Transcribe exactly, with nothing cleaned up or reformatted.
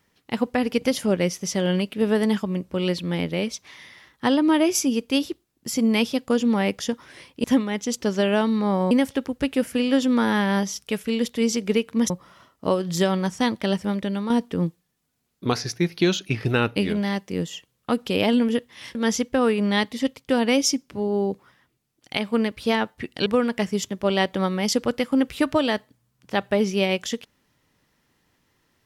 Έχω πάει αρκετές φορές στη Θεσσαλονίκη, βέβαια δεν έχω μείνει πολλές μέρες, αλλά μου αρέσει γιατί έχει συνέχεια κόσμο έξω. Είδαμε έτσι στο δρόμο. Είναι αυτό που είπε και ο φίλος μας και ο φίλος του Easy Greek μας, ο Τζόναθαν, καλά θυμάμαι το όνομά του. Μας συστήθηκε ως Ιγνάτιος. Ιγνάτιος. Οκ, okay, άλλο νομίζω. Μας είπε ο Ιγνάτιος ότι του αρέσει που έχουν πια, δεν μπορούν να καθίσουν πολλά άτομα μέσα, οπότε έχουν πιο πολλά τραπέζια έξω.